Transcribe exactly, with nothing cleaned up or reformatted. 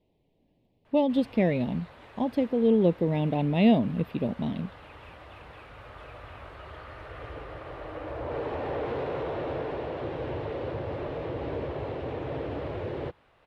Well, just carry on. I'll take a little look around on my own, if you don't mind.